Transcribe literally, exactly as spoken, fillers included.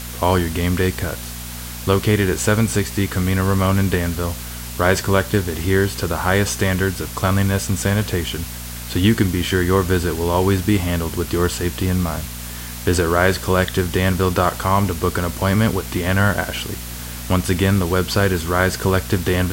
for all your game day cuts. Located at seven sixty Camino Ramon in Danville, Rise Collective adheres to the highest standards of cleanliness and sanitation, so you can be sure your visit will always be handled with your safety in mind. Visit rise collective danville dot com to book an appointment with Deanna or Ashley. Once again, the website is rise collective danville dot com.